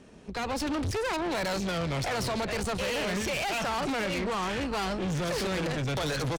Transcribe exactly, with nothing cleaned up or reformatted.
Cá vocês não precisavam, era, não, nós era só uma terça-feira. É, é só, igual, igual. Exatamente. Olha,